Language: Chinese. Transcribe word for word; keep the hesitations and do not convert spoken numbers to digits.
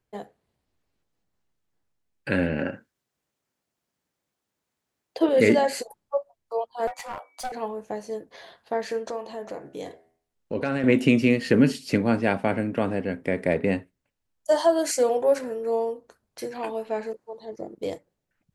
嗯，特别是在诶，实际生活中，它常经常会发现发生状态转变。我刚才没听清，什么情况下发生状态这改改变？在它的使用过程中，经常会发生状态转变。